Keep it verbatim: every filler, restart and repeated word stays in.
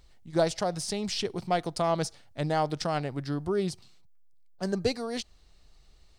You guys tried the same shit with Michael Thomas, and now they're trying it with Drew Brees. And the bigger issue